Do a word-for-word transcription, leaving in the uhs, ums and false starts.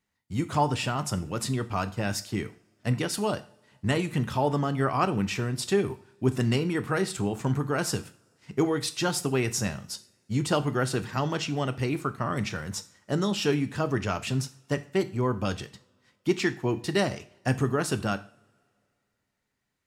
You call the shots on what's in your podcast queue. And guess what? Now you can call them on your auto insurance too, with the Name Your Price tool from Progressive. It works just the way it sounds. You tell Progressive how much you want to pay for car insurance, and they'll show you coverage options that fit your budget. Get your quote today at progressive dot com.